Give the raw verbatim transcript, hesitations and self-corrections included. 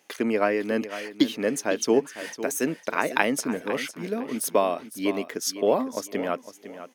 Krimireihe nennt. Ich nenne es halt so. Das sind drei einzelne Hörspiele, und zwar Jenekes Ohr aus dem Jahr